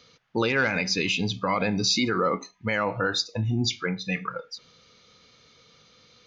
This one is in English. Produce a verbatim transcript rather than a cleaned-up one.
Later annexations brought in the Cedar Oak, Marylhurst, and Hidden Springs neighborhoods.